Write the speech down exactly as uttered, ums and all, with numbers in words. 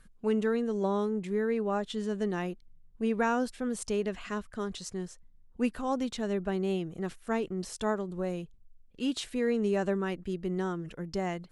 when during the long, dreary watches of the night we roused from a state of half-consciousness, we called each other by name in a frightened, startled way, each fearing the other might be benumbed or dead.